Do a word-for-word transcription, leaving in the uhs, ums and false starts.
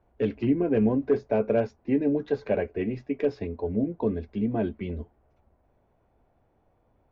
El clima de Montes Tatras tiene muchas características en común con el clima alpino.